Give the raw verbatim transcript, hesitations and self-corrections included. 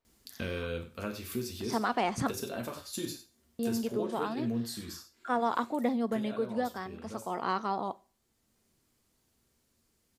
uh, relativ flüssig ist, sama apa ya? Sam- das wird einfach süß. Das gitu, Brot wird im Mund süß. Kalau aku udah nyoba nego juga kan ke sekolah, kalau